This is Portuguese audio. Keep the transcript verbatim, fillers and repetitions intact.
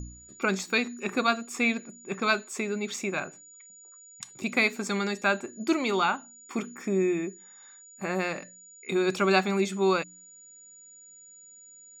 Pronto, isto foi acabado de sair, acabado de sair da universidade. Fiquei a fazer uma noitada, dormi lá, porque uh, eu, eu trabalhava em Lisboa.